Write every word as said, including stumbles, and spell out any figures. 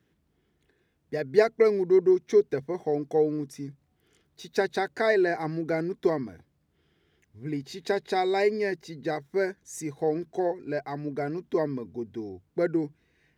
Biabia kple ŋuɖoɖo tso teƒe xɔŋkɔwo ŋuti. Tsitsatsa kae le amuganutoa me? Ʋlitsitsatsa lae nye tsidzaƒe si xɔ ŋkɔ le amuganutoa me godoo kpe ɖo